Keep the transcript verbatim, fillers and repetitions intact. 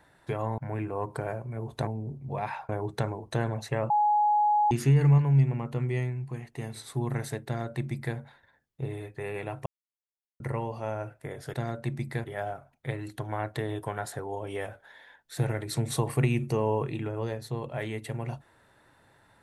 Muy loca, me gusta, un- guau, me gusta, me gusta demasiado. Y sí, hermano, mi mamá también pues tiene su receta típica eh, de las papas rojas, que es receta típica, ya el tomate con la cebolla, se realiza un sofrito y luego de eso ahí echamos las